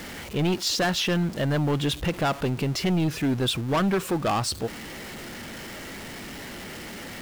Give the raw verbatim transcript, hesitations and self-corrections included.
in each session, and then we'll just pick up and continue through this wonderful gospel.